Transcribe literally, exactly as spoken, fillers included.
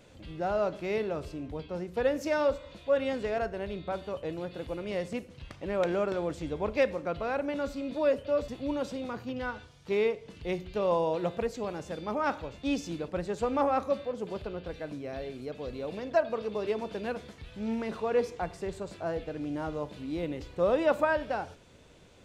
dado a que los impuestos diferenciados podrían llegar a tener impacto en nuestra economía, es decir, en el valor del bolsillo. ¿Por qué? Porque al pagar menos impuestos, uno se imagina que esto, los precios van a ser más bajos. Y si los precios son más bajos, por supuesto nuestra calidad de vida podría aumentar porque podríamos tener mejores accesos a determinados bienes. ¿Todavía falta?